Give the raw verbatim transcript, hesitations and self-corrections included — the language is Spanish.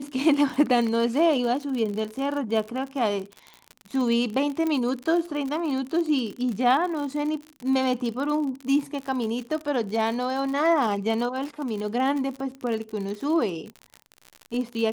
Es que la verdad no sé, iba subiendo el cerro, ya creo que eh, subí veinte minutos, treinta minutos y, y ya no sé, ni me metí por un disque caminito, pero ya no veo nada, ya no veo el camino grande pues por el que uno sube. Y estoy